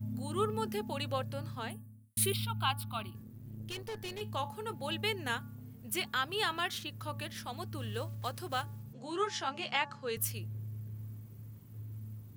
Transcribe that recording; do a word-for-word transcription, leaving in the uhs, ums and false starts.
গুরুর মধ্যে পরিবর্তন হয়, শিষ্য কাজ করে, কিন্তু তিনি কখনো বলবেন না যে আমি আমার শিক্ষকের সমতুল্য অথবা গুরুর সঙ্গে এক হয়েছি।